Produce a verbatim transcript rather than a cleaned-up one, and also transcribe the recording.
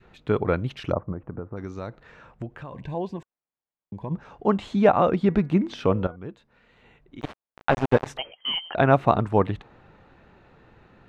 oder nicht schlafen möchte, besser gesagt, wo tausende kommen. Und hier, hier beginnt es schon damit. Also da ist einer verantwortlich.